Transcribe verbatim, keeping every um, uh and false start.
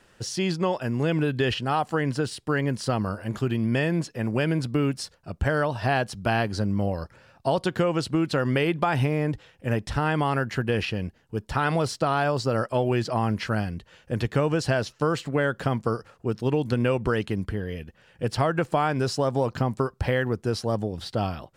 Seasonal and limited edition offerings this spring and summer, including men's and women's boots, apparel, hats, bags, and more. Altacovis boots are made by hand in a time-honored tradition with timeless styles that are always on trend. And Tecovas has first wear comfort with little to no break-in period. It's hard to find this level of comfort paired with this level of style.